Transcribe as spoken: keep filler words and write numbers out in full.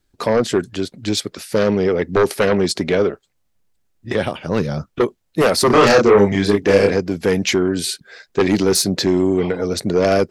concert just just with the family, like both families together. Yeah, hell yeah. So, yeah, so they had their own music. Dad had the Ventures that he listened to, and I listened to that.